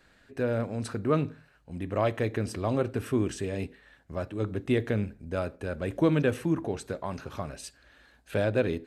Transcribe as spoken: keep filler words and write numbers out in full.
Het uh, ons gedwing om die braaikuikens langer te voer, sê hy, wat ook beteken dat uh, bykomende voerkoste aangegaan is. Verder het